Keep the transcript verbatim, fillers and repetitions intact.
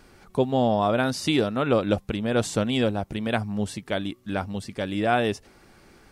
cómo habrán sido, ¿no? Los, los primeros sonidos, las primeras musicali- las musicalidades